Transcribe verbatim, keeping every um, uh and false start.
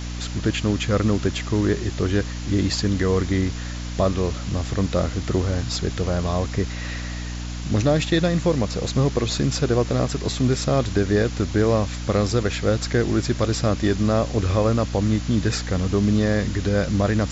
skutečnou černou tečkou je i to, že její syn Georgij padl na frontách druhé světové války. Možná ještě jedna informace. osmého prosince devatenáct set osmdesát devět byla v Praze ve Švédské ulici padesát jedna odhalena pamětní deska na domě, kde Marina